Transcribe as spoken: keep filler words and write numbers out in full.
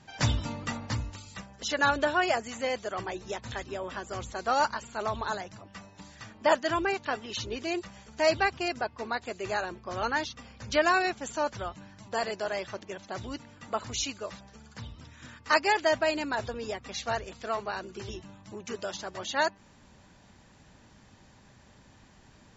شنونده های عزیز درامه یک قریه و هزار صدا، السلام علیکم. در درامه قبلی شنیدین طیبه که به کمک دیگر همکارانش جلو فساد را در اداره خود گرفته بود به خوشی گفت اگر در بین مردم یک کشور احترام و همدلی وجود داشته باشد